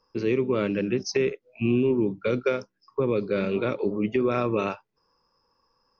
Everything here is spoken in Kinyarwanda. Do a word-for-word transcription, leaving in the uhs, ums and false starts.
y'u Rwanda ndetse n'Urugaga rw'Abaganga uburyo babafashije